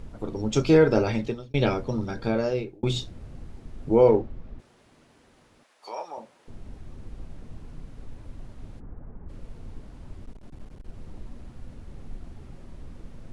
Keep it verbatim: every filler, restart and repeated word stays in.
Me acuerdo mucho que de verdad la gente nos miraba con una cara de, uy, wow, ¿cómo?